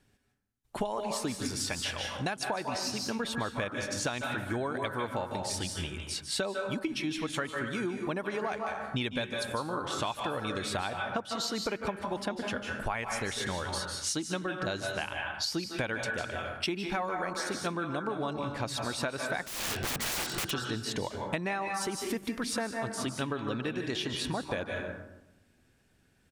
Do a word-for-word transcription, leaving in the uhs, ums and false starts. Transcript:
Quality sleep is essential, and that's why the Sleep Number Smart Bed is designed for your ever-evolving sleep needs. So you can choose what's right for you whenever you like. Need a bed that's firmer or softer on either side? Helps you sleep at a comfortable temperature. Quiets their snores. Sleep Number does that. Sleep better together. J D Power ranks Sleep Number number one in customer satisfaction. Just in store. And now, save fifty percent on Sleep Number limited edition Smart Bed.